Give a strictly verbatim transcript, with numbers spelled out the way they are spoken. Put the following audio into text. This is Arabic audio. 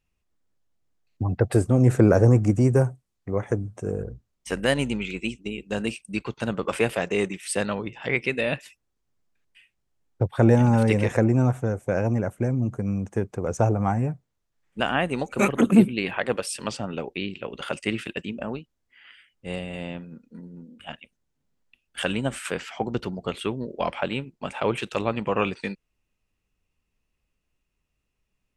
ما انت بتزنقني في الاغاني الجديده. الواحد آه، صدقني دي مش جديد، دي ده دي, دي كنت انا ببقى فيها في اعدادي في ثانوي حاجه كده يعني. طب يعني خلينا يعني افتكر. خلينا انا في, في اغاني الافلام ممكن ت- تبقى سهله معايا. لا عادي، ممكن برضو تجيب لي حاجه، بس مثلا لو ايه، لو دخلت لي في القديم قوي. آم، يعني خلينا في في حقبه ام كلثوم وعبد الحليم، ما تحاولش تطلعني بره الاثنين.